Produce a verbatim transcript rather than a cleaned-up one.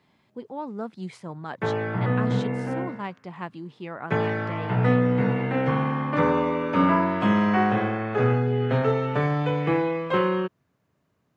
We all love you so much, and I should so like to have you here on that day.